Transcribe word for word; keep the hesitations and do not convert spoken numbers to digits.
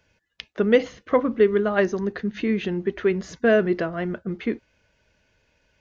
The myth probably relies on the confusion between spermidine and putrescine.